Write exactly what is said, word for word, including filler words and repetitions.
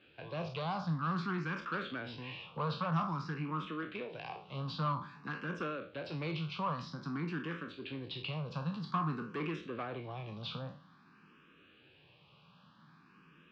That's gas and groceries. That's Christmas. Mm-hmm. Whereas Fred Hubbell said he wants to repeal that, and so that, that's a that's a major choice. That's a major difference between the two candidates. I think it's probably the biggest dividing line in this race.